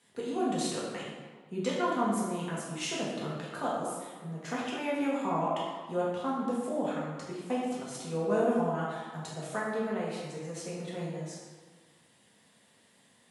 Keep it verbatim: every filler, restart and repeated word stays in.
But you understood me. You did not answer me as you should have done because, in the treachery of your heart, you had planned beforehand to be faithless to your word of honour and to the friendly relations existing between us.